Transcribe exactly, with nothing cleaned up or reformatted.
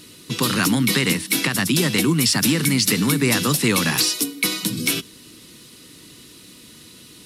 Por Ramón Pérez, cada día de lunes a viernes de nueve a doce horas.